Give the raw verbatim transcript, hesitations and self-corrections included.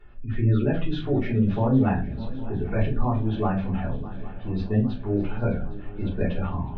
If he has left his fortune in foreign lands, with the better part of his life from hell, he has thence brought her, his better half.